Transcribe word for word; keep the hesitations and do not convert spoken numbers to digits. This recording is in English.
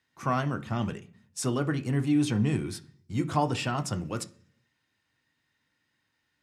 Crime or comedy, celebrity interviews or news, you call the shots on what's